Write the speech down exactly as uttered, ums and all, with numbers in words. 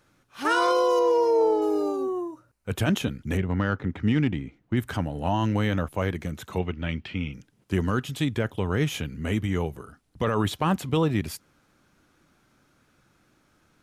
How? Attention, Native American community. We've come a long way in our fight against COVID nineteen. The emergency declaration may be over, but our responsibility to